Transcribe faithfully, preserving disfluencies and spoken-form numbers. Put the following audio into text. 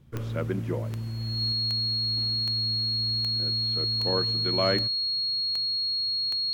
have enjoyed. It's, of course, a delight